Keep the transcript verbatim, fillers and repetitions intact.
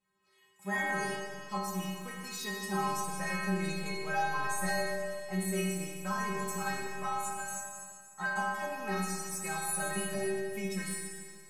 Grammarly helps me quickly shift tones to better communicate what I want to say and saves me valuable time in the process. Our upcoming Masters of Scale seventy event features